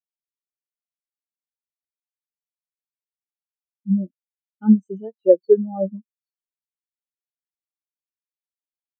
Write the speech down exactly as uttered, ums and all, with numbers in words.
Ouais. Non, mais c'est ça, tu as absolument raison.